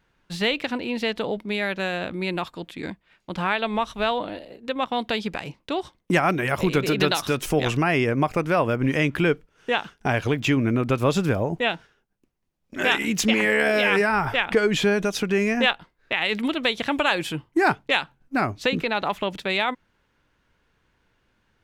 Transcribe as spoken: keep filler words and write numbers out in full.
zeker gaan inzetten op meer, de, meer nachtcultuur. Want Haarlem mag wel, er mag wel een tandje bij, toch? Ja, nou ja, goed, dat, dat, dat, volgens ja. mij mag dat wel. We hebben nu één club, ja. eigenlijk, June, en dat was het wel. Ja. Uh, ja. Iets ja. meer uh, ja. Ja, ja. keuze, dat soort dingen. Ja. ja, het moet een beetje gaan bruisen. Ja, ja. Nou. Zeker na de afgelopen twee jaar.